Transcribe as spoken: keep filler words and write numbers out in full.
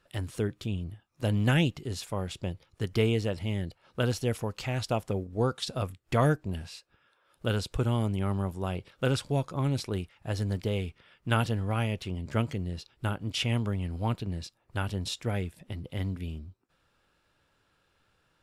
and thirteen. The night is far spent, the day is at hand. Let us therefore cast off the works of darkness. Let us put on the armor of light. Let us walk honestly as in the day, not in rioting and drunkenness, not in chambering and wantonness, not in strife and envying.